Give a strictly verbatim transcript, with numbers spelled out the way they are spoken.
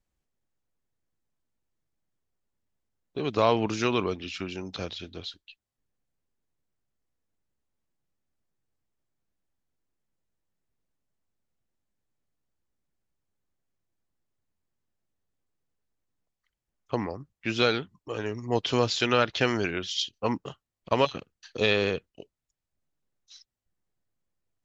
Değil mi? Daha vurucu olur bence çocuğunu tercih edersek. Tamam. Güzel. Hani motivasyonu erken veriyoruz. Ama, ama e,